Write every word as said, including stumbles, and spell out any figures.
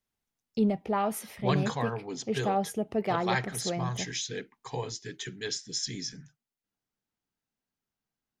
Ina plausa frenetic is dásla pagalla lack of sponsorship caused it to miss the season.